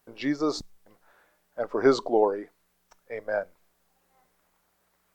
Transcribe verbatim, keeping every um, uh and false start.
In Jesus' name and for his glory, amen.